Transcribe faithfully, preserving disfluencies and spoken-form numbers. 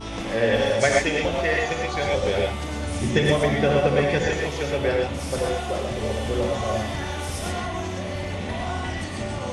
É, mas tem uma que é cem por cento aberta. E tem uma americana também que é cem por cento aberta.